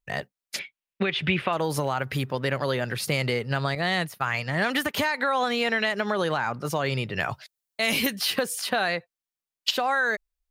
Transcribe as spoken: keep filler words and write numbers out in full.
it, which befuddles a lot of people. They don't really understand it. And I'm like, eh, it's fine. And I'm just a cat girl on the internet and I'm really loud. That's all you need to know. And it's just, uh, Char